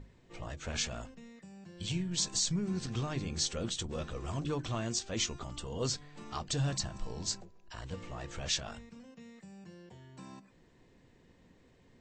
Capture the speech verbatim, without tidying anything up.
Apply pressure. Use smooth gliding strokes to work around your client's facial contours, up to her temples, and apply pressure.